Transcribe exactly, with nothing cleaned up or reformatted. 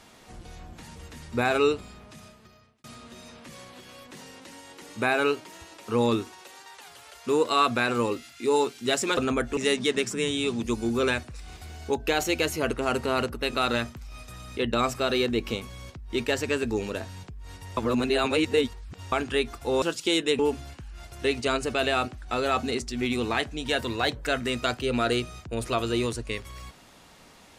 barrel, barrel roll, do a barrel roll। यो जैसे मैं number two ये देख सकते हैं, ये जो गूगल है वो कैसे कैसे हटकर हटकर हरकतें कर रहा है, ये डांस कर रही है, देखें ये कैसे कैसे घूम रहा है। मंदिर वही दे फन ट्रिक और सर्च किए देखो ट्रिक जान से पहले आप अगर आपने इस वीडियो को लाइक नहीं किया तो लाइक कर दें ताकि हमारे हौसला अफजाई हो सके।